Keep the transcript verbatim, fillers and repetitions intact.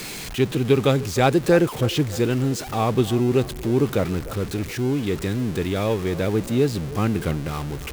چتردرگاہٕک زیادٕ تر خۄشک ضِلعن ہٕنٛز آبہٕ ضروٗرت پوٗرٕ کرنہٕ خٲطرٕ چھُ ییٚتٮ۪ن دٔریاو ویداوتی یَس بنٛڈ گنڈنہٕ آمُت۔